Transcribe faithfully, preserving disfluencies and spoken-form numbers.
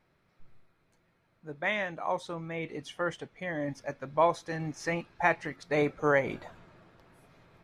The band also made its first appearance at the Boston Saint Patrick's Day Parade.